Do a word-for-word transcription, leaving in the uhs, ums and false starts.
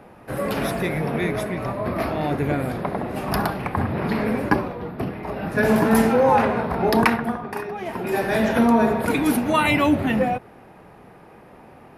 Explique, Rodrigo, explica. Oh, de verdade. It was wide open.